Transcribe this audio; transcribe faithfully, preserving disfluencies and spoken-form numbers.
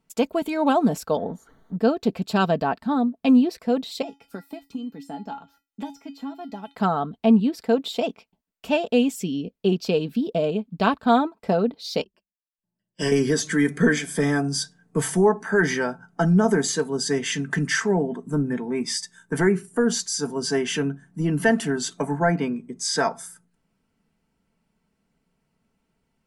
Stick with your wellness goals. Go to Kachava dot com and use code SHAKE for fifteen percent off. That's Kachava dot com and use code SHAKE. K A C H A V A dot com, code SHAKE. Hey, History of Persia fans. Before Persia, another civilization controlled the Middle East, the very first civilization, the inventors of writing itself.